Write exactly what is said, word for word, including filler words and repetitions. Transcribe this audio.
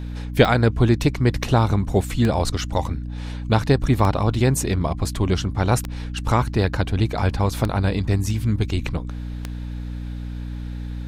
für eine Politik mit klarem Profil ausgesprochen. Nach der Privataudienz im Apostolischen Palast sprach der Katholik Althaus von einer intensiven Begegnung.